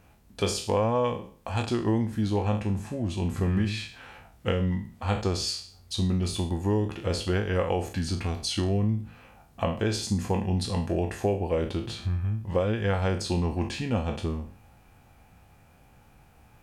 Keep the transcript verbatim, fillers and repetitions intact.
das war, hatte irgendwie so Hand und Fuß. Und für mich ähm, hat das zumindest so gewirkt, als wäre er auf die Situation am besten von uns an Bord vorbereitet, mhm. weil er halt so eine Routine hatte.